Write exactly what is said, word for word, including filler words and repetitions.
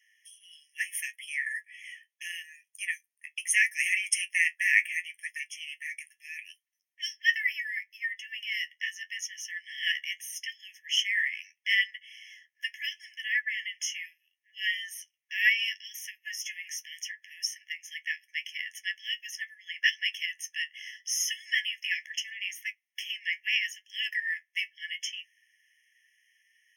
life up here. Um, you know, exactly how do you take that back? How do you put that genie back in the bottle? Well, whether you're you're doing it as a business or not, it's still oversharing. And the problem that I ran into was I also was doing sponsored posts and things like that with my kids. My blog was never really about my kids, but so many of the opportunities that came my way as a blogger, they wanted to